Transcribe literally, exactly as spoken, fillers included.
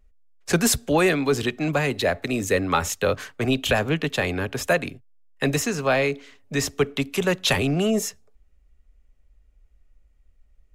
So this poem was written by a Japanese Zen master when he traveled to China to study. And this is why this particular Chinese